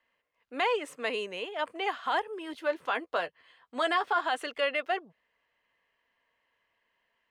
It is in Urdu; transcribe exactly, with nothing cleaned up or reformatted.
میں اس مہینے اپنے ہر میوچول فنڈ پر منافع حاصل کرنے پر